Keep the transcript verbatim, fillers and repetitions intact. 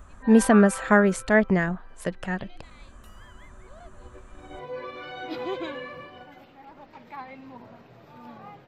Misa must hurry start now, said Carrot.